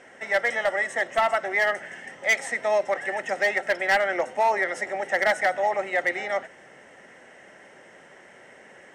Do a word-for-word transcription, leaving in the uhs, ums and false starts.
Yapel en la provincia del Chuapa tuvieron éxito porque muchos de ellos terminaron en los podios, así que muchas gracias a todos los illapelinos.